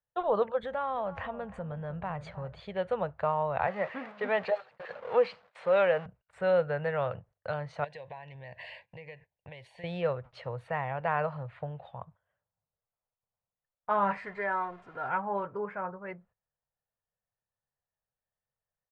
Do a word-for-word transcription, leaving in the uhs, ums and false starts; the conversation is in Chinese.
这我都不知道他们怎么能把球踢得这么高哎，而且这边真的是为所有人所有的那种嗯、呃小酒吧里面，那个每次一有球赛，然后大家都很疯狂。啊，是这样子的，然后路上都会